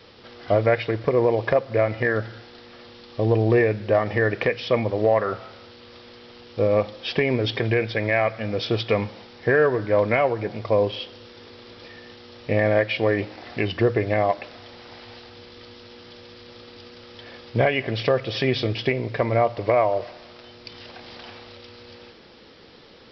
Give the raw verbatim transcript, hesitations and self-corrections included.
I've actually put a little cup down here, a little lid down here to catch some of the water. The steam is condensing out in the system. Here we go, now we're getting close, and actually is dripping out. Now you can start to see some steam coming out the valve.